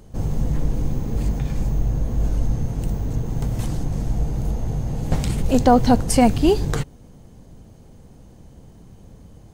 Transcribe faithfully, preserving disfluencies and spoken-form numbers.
এটাও থাকছে একই।